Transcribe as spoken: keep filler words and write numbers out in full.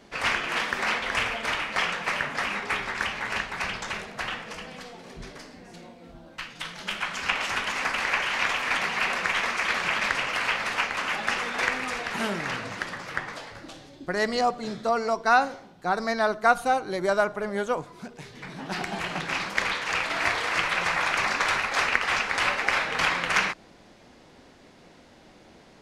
Premio pintor local, Carmen Alcázar, le voy a dar el premio yo.